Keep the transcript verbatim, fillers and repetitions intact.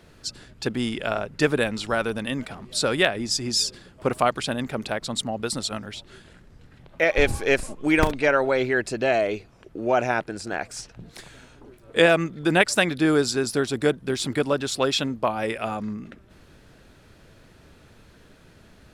to be uh, dividends rather than income. So yeah, he's he's put a five percent income tax on small business owners. If if we don't get our way here today, what happens next? Um, the next thing to do is is there's a good there's some good legislation by um,